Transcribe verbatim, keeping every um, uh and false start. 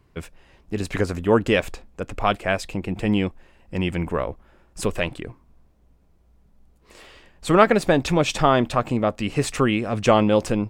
It is because of your gift that the podcast can continue and even grow. So thank you. So we're not going to spend too much time talking about the history of John Milton